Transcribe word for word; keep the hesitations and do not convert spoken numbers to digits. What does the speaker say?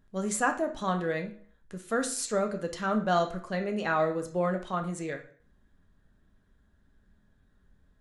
While he sat there pondering, the first stroke of the town bell proclaiming the hour was borne upon his ear.